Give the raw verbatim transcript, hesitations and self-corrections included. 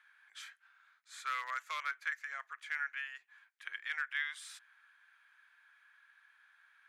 So I thought I'd take the opportunity to introduce